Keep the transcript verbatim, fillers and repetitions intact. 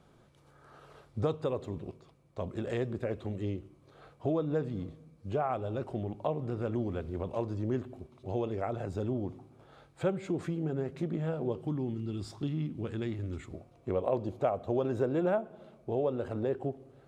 ده الثلاث ردود. طب الآيات بتاعتهم إيه؟ هو الذي جعل لكم الأرض ذلولا، يبقى الأرض دي ملكه وهو اللي جعلها ذلول، فامشوا في مناكبها وكلوا من رزقه وإليه النشور. يبقى الأرض بتاعته هو اللي ذللها وهو اللي خلاكم